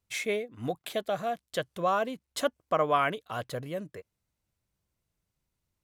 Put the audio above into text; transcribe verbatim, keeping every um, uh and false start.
देशे मुख्यतः चत्वारि छत्पर्वाणि आचर्यन्ते।